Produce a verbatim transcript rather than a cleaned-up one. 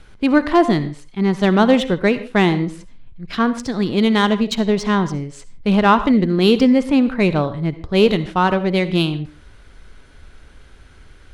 They were cousins, and as their mothers were great friends, and constantly in and out of each other's houses, they had often been laid in the same cradle and had played and fought over their game.